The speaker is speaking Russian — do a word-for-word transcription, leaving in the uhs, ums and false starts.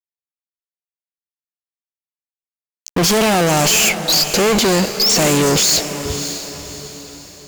Ералаш, студия «Союз».